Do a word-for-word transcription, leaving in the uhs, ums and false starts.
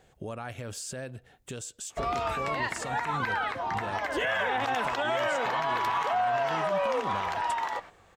what I have said just struck a chord with something that, that yes, I never even thought about.